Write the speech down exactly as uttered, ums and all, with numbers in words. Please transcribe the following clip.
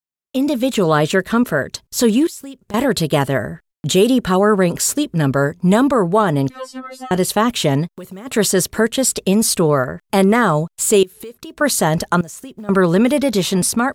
Individualize your comfort so you sleep better together. J D Power ranks Sleep Number number one in customer satisfaction with mattresses purchased in-store. And now, save fifty percent on the Sleep Number limited edition Smart